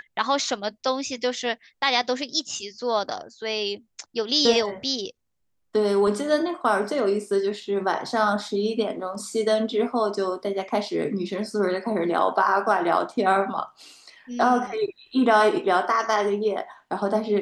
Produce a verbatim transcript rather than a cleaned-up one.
然后什么东西都是大家都是一起做的，所以有利也有对弊。对，我记得那会儿最有意思的就是晚上十一点钟熄灯之后，就大家开始女生宿舍就开始聊八卦聊天儿嘛，然后可嗯以一聊一聊大半个夜，然后但是